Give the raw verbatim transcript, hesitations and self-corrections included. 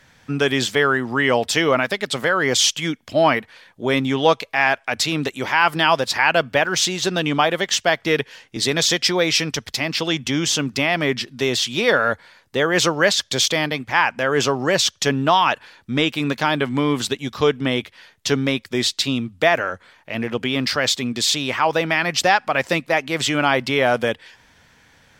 that is very real too. And I think it's a very astute point when you look at a team that you have now that's had a better season than you might have expected, is in a situation to potentially do some damage this year. There is a risk to standing pat. There is a risk to not making the kind of moves that you could make to make this team better. And it'll be interesting to see how they manage that. But I think that gives you an idea that